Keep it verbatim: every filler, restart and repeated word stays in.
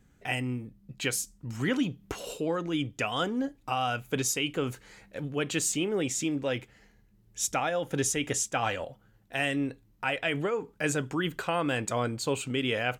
and just really poorly done uh, for the sake of what just seemingly seemed like style for the sake of style. And I, I wrote as a brief comment on social media